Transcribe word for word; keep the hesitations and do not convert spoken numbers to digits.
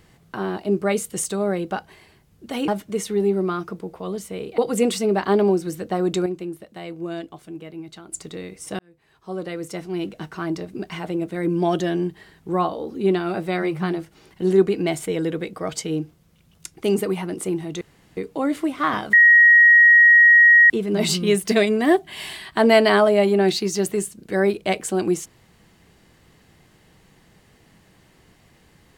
uh, embrace the story, but they have this really remarkable quality. What was interesting about Animals was that they were doing things that they weren't often getting a chance to do. So Holiday was definitely a kind of having a very modern role, you know, a very kind of a little bit messy, a little bit grotty, things that we haven't seen her do. Or if we have, even though mm-hmm. she is doing that. And then Alia, you know, she's just this very excellent... We